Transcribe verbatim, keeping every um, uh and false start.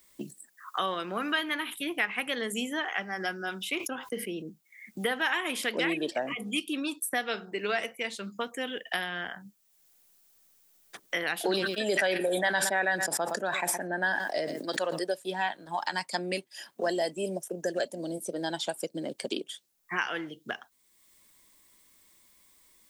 آه، المهم بقى إن أنا أحكي لِك على حاجة لذيذة، أنا لمّا مشيت رُحت فين، ده بقى قولي هيشجّعِك لي طيب. هادّيكِ مِيّة سبب دلوقتي عشان خاطر آآ آآ عشان قولي خاطر لي طيب، لإن أنا فعلًا في فترة حاسة إن أنا آآ مترددة فيها إن هو أنا أكمّل والّا دي المفروض ده الوقت المناسب إن أنا أشفِّت من الcareer؟ هاقول لِك بقى.